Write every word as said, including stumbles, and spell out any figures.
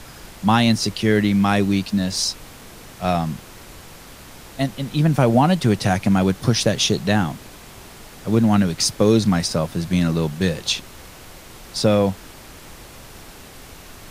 my insecurity, my weakness. Um, and, and even if I wanted to attack him, I would push that shit down. I wouldn't want to expose myself as being a little bitch. So